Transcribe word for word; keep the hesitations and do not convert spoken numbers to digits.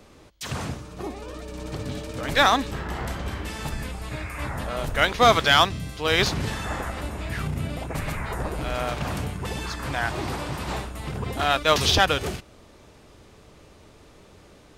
Going down. Uh, going further down, please. Uh, nah. Uh, there was a shadow.